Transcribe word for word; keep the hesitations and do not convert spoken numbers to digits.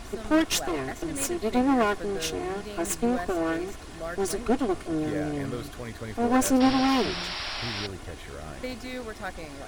The porch there, and seated in a rocking chair, husking corn, was a good-looking young man. Yeah, and those twenty twenty-four. Or was he middle-aged? He really catch your eye. They do. We're talking, what,